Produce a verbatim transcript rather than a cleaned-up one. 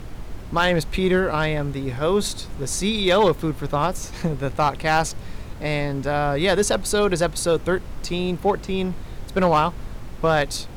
My name is Peter. I am the host, the C E O of Food for Thoughts, the Thoughtcast. And uh, yeah, this episode is episode thirteen, fourteen. It's been a while, but